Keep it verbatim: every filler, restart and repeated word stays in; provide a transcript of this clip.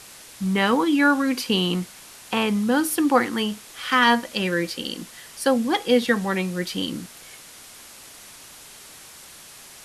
know your routine, and most importantly, have a routine. So what is your morning routine?